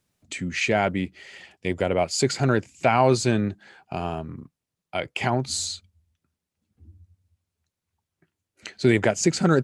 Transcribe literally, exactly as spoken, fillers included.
too shabby. They've got about six hundred thousand um, accounts. So they've got six hundred